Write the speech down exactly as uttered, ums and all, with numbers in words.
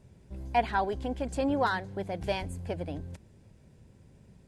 at how we can continue on with advanced pivoting.